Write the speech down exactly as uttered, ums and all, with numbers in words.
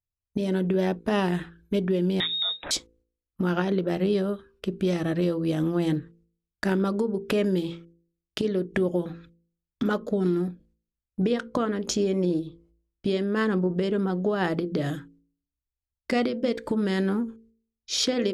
Nino dwe apar me dwe me abic mwaka alip aryo ki pyeraryo wiye angwen ka ma gubu keme ki lutuku ma kunu byek kono tye ni pyem man obedo magwar adada kadi bed kumeno Shelley